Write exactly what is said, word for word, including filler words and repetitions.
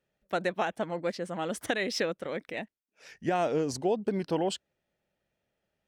Pa debata mogoče za malo starejše otroke. Ja, zgodbe mitološke